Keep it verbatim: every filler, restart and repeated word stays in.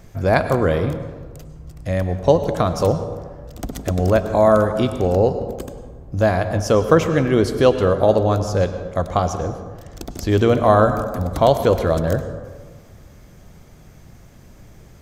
that array, and we'll pull up the console, and we'll let R equal that. And so first we're going to do is filter all the ones that are positive. So you'll do an R, and we'll call filter on there.